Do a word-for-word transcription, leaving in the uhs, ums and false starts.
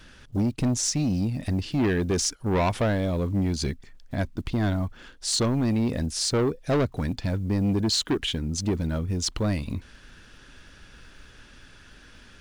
We can see and hear this Raphael of music at the piano. So many and so eloquent have been the descriptions given of his playing.